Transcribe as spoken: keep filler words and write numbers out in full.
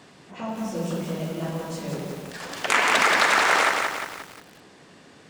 Health and Social Care Level two.